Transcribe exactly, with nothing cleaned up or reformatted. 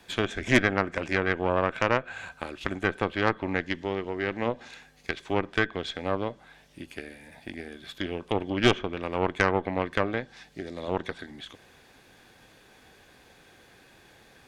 Eso es seguir en la alcaldía de Guadalajara al frente de esta ciudad con un equipo de gobierno que es fuerte, cohesionado y que, y que estoy orgulloso de la labor que hago como alcalde y de la labor que hace el mismo.